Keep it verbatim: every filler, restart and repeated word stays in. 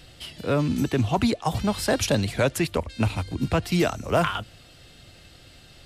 ähm, mit dem Hobby auch noch selbstständig. Hört sich doch nach einer guten Partie an, oder?